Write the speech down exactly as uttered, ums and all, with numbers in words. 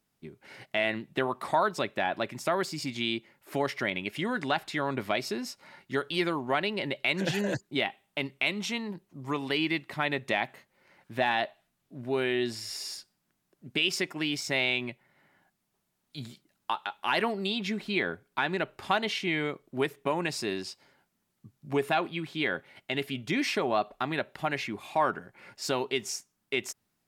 you. And there were cards like that, like in Star Wars C C G Force Training. If you were left to your own devices, you're either running an engine, yeah, an engine related kind of deck that was basically saying, I, I don't need you here. I'm going to punish you with bonuses without you here. And if you do show up, I'm going to punish you harder. So it's, it's,